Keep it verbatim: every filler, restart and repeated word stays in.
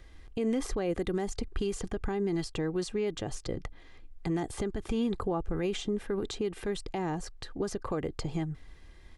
In this way, the domestic peace of the Prime Minister was readjusted, and that sympathy and cooperation for which he had first asked was accorded to him.